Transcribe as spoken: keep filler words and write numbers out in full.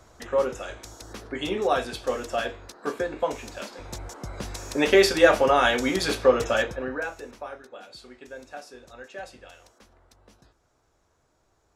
prototype. We can utilize this prototype for fit and function testing. In the case of the F one I, we use this prototype and we wrapped it in fiberglass so we could then test it on our chassis dyno.